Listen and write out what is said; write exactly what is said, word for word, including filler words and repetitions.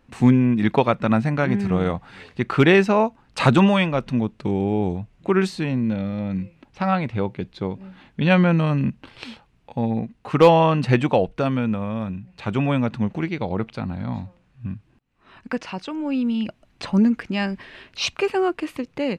분일 것 같다는 생각이 음. 들어요. 그래서 자조 모임 같은 것도 꾸릴 수 있는 상황이 되었겠죠. 왜냐하면은 어, 그런 재주가 없다면은 자조 모임 같은 걸 꾸리기가 어렵잖아요. 음. 그러니까 자조 모임이 저는 그냥 쉽게 생각했을 때